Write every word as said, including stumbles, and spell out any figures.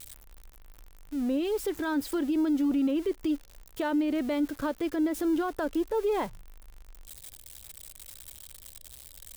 में इस ट्रांसफर गी मंजूरी नेईं दित्ती। क्या मेरे बैंक खाते कन्नै समझौता कीता गेआ ऐ?